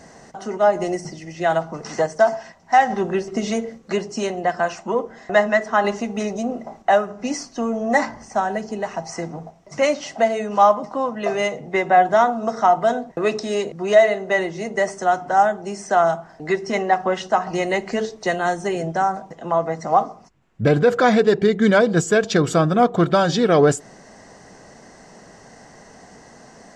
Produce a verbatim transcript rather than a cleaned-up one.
Turgay Deniz Tecrübiyana Koyucu Desta her du girtici girtiyen nekaş bu. Mehmet Hanifi Bilgin ev bistu neh salek ile hapse bu. Peş behevi mabuku ve beberdan mıkabın ve ki bu yerin berici destratlar disa girtiyen nekhoş tahliye nekir cenazeyinden malbetevan. Berdevka H D P Günay li ser çewsandina Kurdan jî rawest.